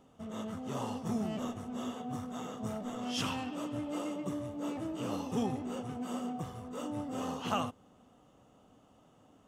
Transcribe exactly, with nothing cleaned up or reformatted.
Yahoo! Yahoo!